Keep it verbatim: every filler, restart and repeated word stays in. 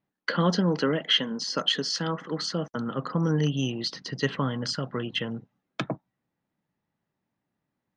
Cardinal directions such as south or southern are commonly used to define a subregion.